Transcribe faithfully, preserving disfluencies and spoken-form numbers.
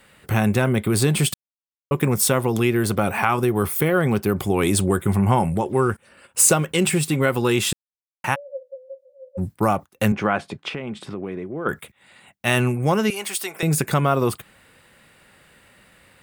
pandemic, it was interesting. Spoken with several leaders about how they were faring with their employees working from home. What were some interesting revelations? Abrupt and drastic change to the way they work. And one of the interesting things to come out of those